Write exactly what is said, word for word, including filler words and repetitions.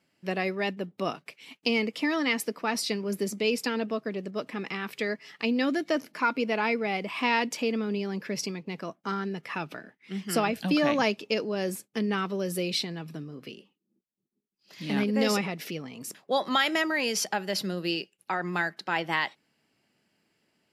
that I read the book. And Carolyn asked the question, was this based on a book or did the book come after? I know that the copy that I read had Tatum O'Neal and Kristy McNichol on the cover. Mm-hmm. So I feel okay. like it was a novelization of the movie. Yeah. And I know There's, I had feelings. Well, my memories of this movie are marked by that